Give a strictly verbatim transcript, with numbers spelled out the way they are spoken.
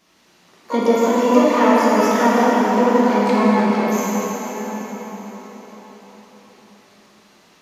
The desolated house was covered in filth and tormentors.